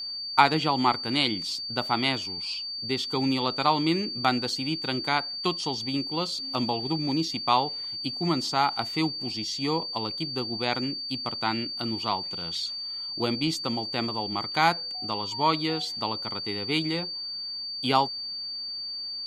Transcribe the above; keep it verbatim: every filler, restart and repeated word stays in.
Ara ja el marquen ells, de fa mesos, des que unilateralment van decidir trencar tots els vincles amb el grup municipal i començar a fer oposició a l'equip de govern i, per tant, a nosaltres. Ho hem vist amb el tema del mercat, de les boies, de la carretera vella i altres.